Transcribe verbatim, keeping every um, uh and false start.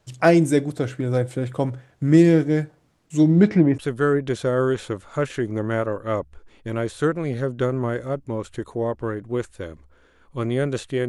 ein sehr guter Spieler sein. Vielleicht kommen mehrere so mittelmäßig. I'm very desirous of hushing the matter up, and I certainly have done my utmost to cooperate with them. On the understanding